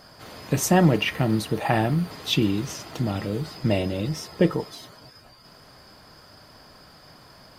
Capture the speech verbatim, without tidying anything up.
The sandwich comes with ham, cheese, tomatoes, mayonnaise, pickles.